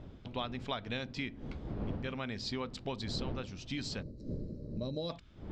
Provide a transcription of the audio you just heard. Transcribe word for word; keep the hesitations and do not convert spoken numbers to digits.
autuado em flagrante e permaneceu à disposição da justiça. Uma moto